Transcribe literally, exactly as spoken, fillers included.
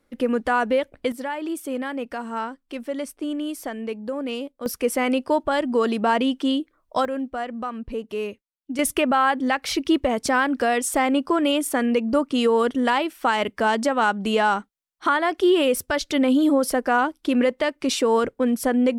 کے مطابق اسرائیلی سینا نے کہا کہ فلسطینی سندگدوں نے اس کے سینکوں پر گولی باری کی اور ان پر بم پھینکے، جس کے بعد لکش کی پہچان کر سینکوں نے سندگدوں کی اور لائیو فائر کا جواب دیا۔ حالانکہ یہ اسپشٹ نہیں ہو سکا کہ مرتک کشور ان سندگدوں